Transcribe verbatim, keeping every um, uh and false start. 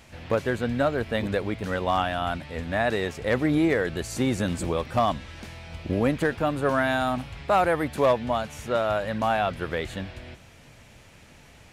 But there's another thing that we can rely on, and that is every year the seasons will come. Winter comes around about every twelve months uh, in my observation.